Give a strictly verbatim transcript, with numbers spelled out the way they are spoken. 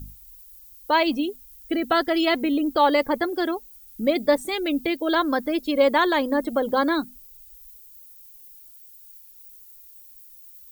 भाई जी, कृपा करियै बिलिंग तौले खत्म करो! में दस्सें मिंटें कोला मते चिरे दा लाइना च बलगा नां।